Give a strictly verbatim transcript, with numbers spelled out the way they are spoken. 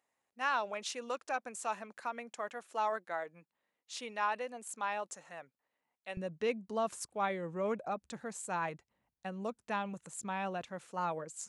Now, when she looked up and saw him coming toward her flower garden, she nodded and smiled to him, and the big bluff squire rode up to her side and looked down with a smile at her flowers.